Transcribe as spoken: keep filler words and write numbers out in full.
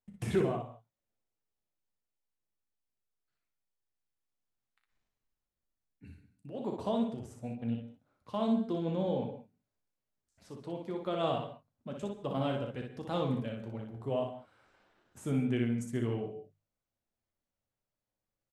では、僕、関東です、本当に。関東の、そう、東京から、まあ、ちょっと離れたベッドタウンみたいなところに僕は住んでるんですけど、